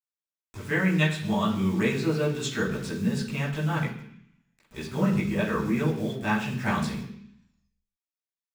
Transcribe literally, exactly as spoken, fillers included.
The very next one who raises a disturbance in this camp tonight is going to get a real old-fashioned trouncing.